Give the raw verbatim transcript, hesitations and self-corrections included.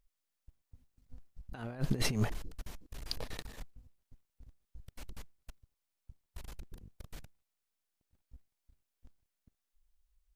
A ver, decime.